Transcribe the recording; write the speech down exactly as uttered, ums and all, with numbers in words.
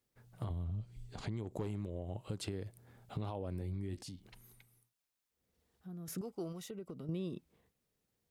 呃很有规模而且很好玩的音乐季。あのすごく面白いことに、